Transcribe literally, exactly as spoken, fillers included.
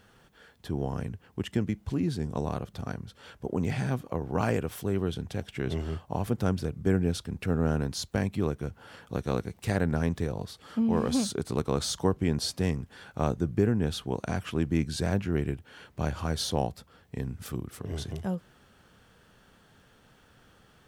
to wine, which can be pleasing a lot of times. But when you have a riot of flavors and textures, mm-hmm. oftentimes that bitterness can turn around and spank you like a like a like a cat of nine tails, mm-hmm. or a, it's like a, a scorpion sting. Uh, the bitterness will actually be exaggerated by high salt in food, for mm-hmm. example. Oh.